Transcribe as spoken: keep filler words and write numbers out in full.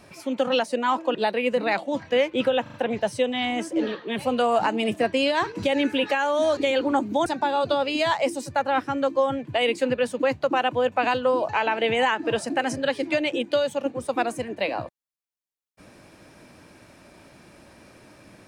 Asuntos relacionados con la ley de reajuste y con las tramitaciones, en el fondo, administrativas, que han implicado que hay algunos bonos que se han pagado todavía. Eso se está trabajando con la Dirección de Presupuesto para poder pagarlo a la brevedad, pero se están haciendo las gestiones y todos esos recursos van a ser entregados.